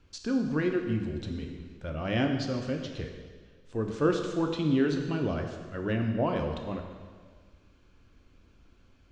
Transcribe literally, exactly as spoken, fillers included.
Still greater evil to me, that I am self-educated. For the first fourteen years of my life, I ran wild on a